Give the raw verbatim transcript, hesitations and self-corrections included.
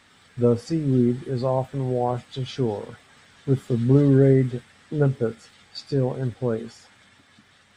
The seaweed is often washed ashore, with the blue-rayed limpet still in place.